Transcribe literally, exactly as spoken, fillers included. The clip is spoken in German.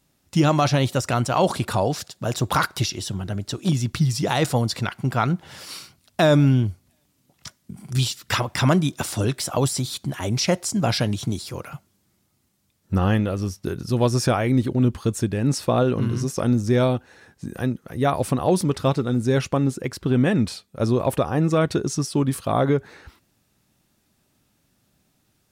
Die haben wahrscheinlich das Ganze auch gekauft, weil es so praktisch ist und man damit so easy peasy iPhones knacken kann. Ähm, wie kann, kann man die Erfolgsaussichten einschätzen? Wahrscheinlich nicht, oder? Nein, also sowas ist ja eigentlich ohne Präzedenzfall und mhm. es ist eine sehr, ein, ja, auch von außen betrachtet ein sehr spannendes Experiment. Also auf der einen Seite ist es so die Frage,